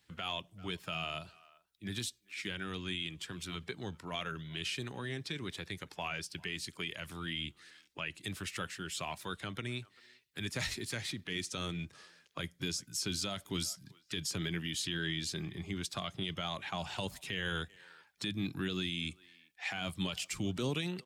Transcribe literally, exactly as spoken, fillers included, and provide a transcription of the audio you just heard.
about with, uh, you know, just generally in terms of a bit more broader mission oriented, which I think applies to basically every like infrastructure software company. And it's actually, it's actually based on like this. So Zuck was, did some interview series and, and he was talking about how healthcare didn't really have much tool building